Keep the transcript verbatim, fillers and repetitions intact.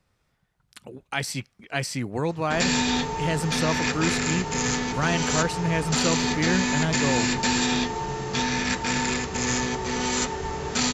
I see I see Worldwide has himself a brewski, Brian Carson has himself a beer, and I go,